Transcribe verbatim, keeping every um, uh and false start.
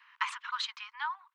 I suppose you did know?